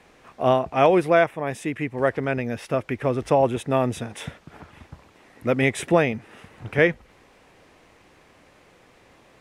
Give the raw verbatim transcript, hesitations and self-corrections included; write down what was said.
Uh, I always laugh when I see people recommending this stuff because it's all just nonsense. Let me explain, okay?